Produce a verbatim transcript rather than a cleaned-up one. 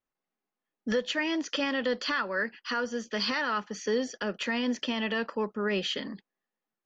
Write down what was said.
The TransCanada Tower houses the head offices of TransCanada Corporation.